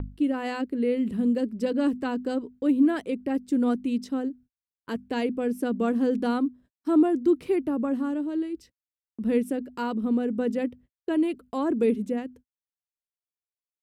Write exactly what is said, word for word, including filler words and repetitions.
किरायाक लेल ढंगक जगह ताकब ओहिना एकटा चुनौती छल, आ ताहि पर सँ बढ़ल दाम हमर दुखे टा बढ़ा रहल अछि। भरिसक आब हमर बजट कनेक और बढ़ि जायत।